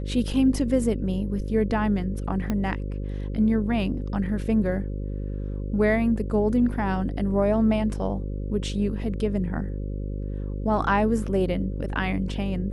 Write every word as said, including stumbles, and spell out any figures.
She came to visit me with your diamonds on her neck and your ring on her finger, wearing the golden crown and royal mantle which you had given her, while I was laden with iron chains.